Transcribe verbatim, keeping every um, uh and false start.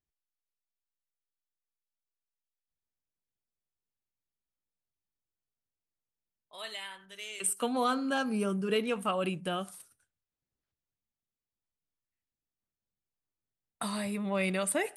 Hola Andrés, ¿cómo anda mi hondureño favorito? Ay, bueno, ¿sabes